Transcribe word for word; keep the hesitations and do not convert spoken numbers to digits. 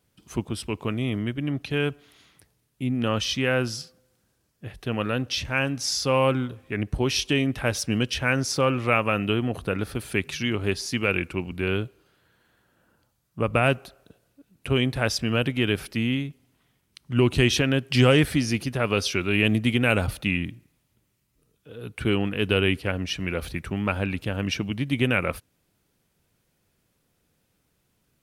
فوکوس بکنیم میبینیم که این ناشی از احتمالاً چند سال، یعنی پشت این تصمیم چند سال روندهای مختلف فکری و حسی برای تو بوده و بعد تو این تصمیم رو گرفتی، لوکیشن جای فیزیکی عوض شده، یعنی دیگه نرفتی توی اون اداره‌ای که همیشه میرفتی، تو اون محلی که همیشه بودی دیگه نرفتی.